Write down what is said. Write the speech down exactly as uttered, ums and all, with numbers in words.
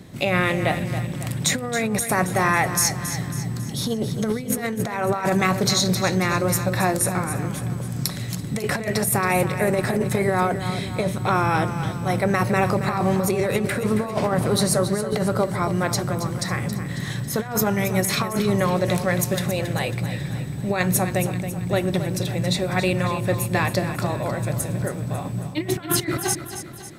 And Turing said that he, the reason that a lot of mathematicians went mad was because um, they couldn't decide, or they couldn't figure out if uh, like a mathematical problem was either improvable or if it was just a really difficult problem that took a long time. So what I was wondering is, how do you know the difference between like when something, like the difference between the two? How do you know if it's that difficult or if it's improvable? In response to your question,